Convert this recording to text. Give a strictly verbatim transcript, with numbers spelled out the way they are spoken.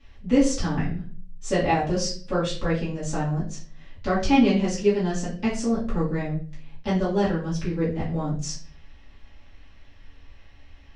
"This time," said Athos, first breaking the silence, "D'Artagnan has given us an excellent program, and the letter must be written at once."